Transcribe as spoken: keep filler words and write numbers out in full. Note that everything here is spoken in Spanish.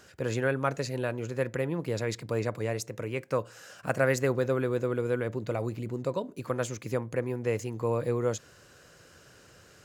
Pero si no, el martes en la newsletter premium, que ya sabéis que podéis apoyar este proyecto a través de doble u doble u doble u punto la weekly punto com y con una suscripción premium de cinco euros